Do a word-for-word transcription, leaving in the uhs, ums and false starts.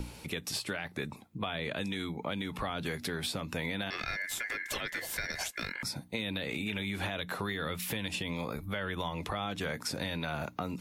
get distracted by a new a new project or something. And I, and uh, you know, you've had a career of finishing like, very long projects, and uh, un-